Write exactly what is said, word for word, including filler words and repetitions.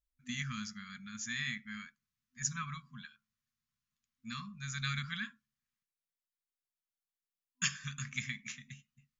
Dijos, weón, no sé, weón. Es una brújula, ¿no? ¿No es una brújula? Ok, ok.